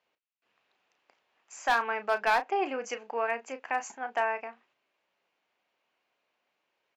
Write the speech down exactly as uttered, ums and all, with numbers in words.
самые богатые люди в городе краснодаре